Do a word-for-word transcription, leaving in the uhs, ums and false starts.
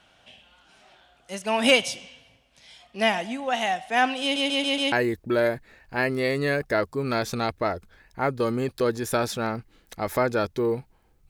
it's going to hit you. Now, you will have family. I declare, Anyenya Kakum National Park, Adomi Toji Sasram, Afajato,